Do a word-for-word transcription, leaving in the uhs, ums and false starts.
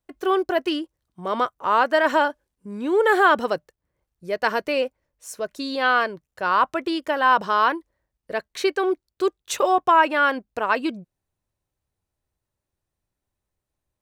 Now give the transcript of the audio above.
पितॄन् प्रति मम आदरः न्यूनः अभवत्, यतः ते स्वकीयान् कापटिकलाभान् रक्षितुं तुच्छोपायान् प्रायुज्यन्ते।